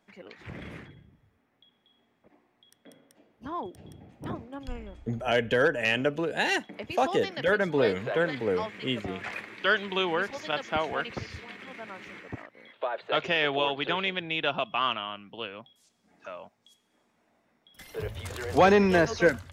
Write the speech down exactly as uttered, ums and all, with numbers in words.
Okay, los. No. No, no, no, no. A dirt and a blue. Eh, fuck it. Dirt and blue. Dirt and blue. Easy. Dirt and blue works. That's how it works. Okay, well, we don't even need a Habana on blue. So. One in uh, strip.